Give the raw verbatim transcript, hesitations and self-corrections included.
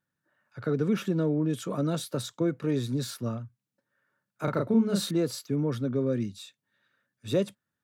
А когда вышли на улицу, она с тоской произнесла: «О каком наследстве можно говорить? Взять